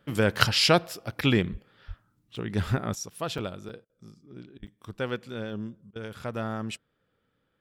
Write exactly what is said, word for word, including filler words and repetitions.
והכחשת אקלים. עכשיו, השפה שלה, זה, היא כותבת באחד המשפטים,